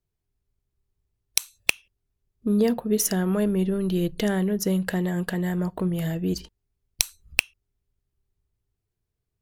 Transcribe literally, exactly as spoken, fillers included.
nnya kubisaamu emirundi etaano zenkanankana amakumi abiri.